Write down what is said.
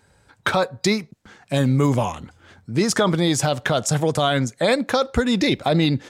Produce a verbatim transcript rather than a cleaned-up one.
cut deep, and move on. These companies have cut several times and cut pretty deep. I mean,